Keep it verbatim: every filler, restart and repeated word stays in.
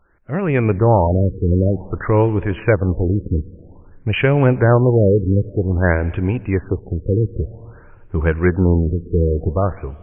Early in the dawn, after a night's patrol with his seven policemen, Michel went down the road, musket in hand, to meet the assistant police, who had ridden in with uh, Tabasso.